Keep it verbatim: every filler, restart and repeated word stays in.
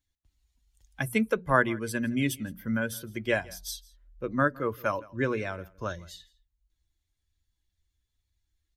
I think the party was an amusement for most of the guests, but Mirko felt really out of place.